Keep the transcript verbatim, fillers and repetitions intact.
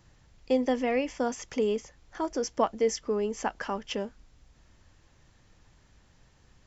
in the very first place how to spot this growing subculture